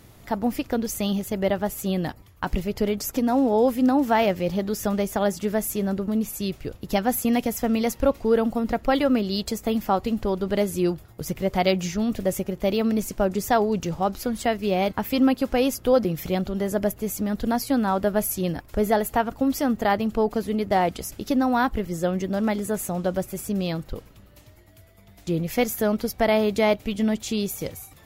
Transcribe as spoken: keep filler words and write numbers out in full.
acabam ficando sem receber a vacina. A prefeitura diz que não houve e não vai haver redução das salas de vacina do município e que a vacina que as famílias procuram contra a poliomielite está em falta em todo o Brasil. O secretário adjunto da Secretaria Municipal de Saúde, Robson Xavier, afirma que o país todo enfrenta um desabastecimento nacional da vacina, pois ela estava concentrada em poucas unidades e que não há previsão de normalização do abastecimento. Jennifer Santos para a Rede A E R P de Notícias.